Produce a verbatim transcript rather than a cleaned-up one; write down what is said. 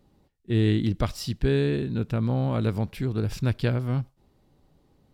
Et il participait notamment à l'aventure de la FNACAV,